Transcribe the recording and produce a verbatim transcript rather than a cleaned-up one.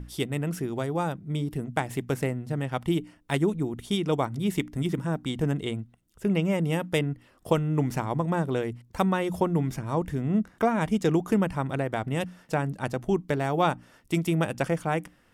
เขียนในหนังสือไว้ว่ามีถึง แปดสิบเปอร์เซ็นต์ ใช่ไหมครับที่อายุอยู่ที่ระหว่าง ยี่สิบถึงยี่สิบห้า ปีเท่านั้นเองซึ่งในแง่นี้เป็นคนหนุ่มสาวมากๆเลยทำไมคนหนุ่มสาวถึงกล้าที่จะลุกขึ้นมาทำอะไรแบบนี้อาจารย์อาจจะพูดไปแล้วว่าจริงๆมันอาจจะคล้าย